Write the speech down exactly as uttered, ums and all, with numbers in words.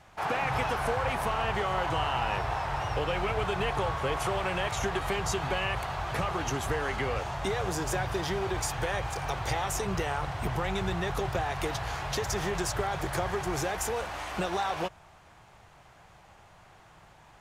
Back at the forty-five-yard line. Well, they went with the nickel. They throw in an extra defensive back. Coverage was very good. Yeah, it was exactly as you would expect. A passing down. You bring in the nickel package. Just as you described, the coverage was excellent and allowed one.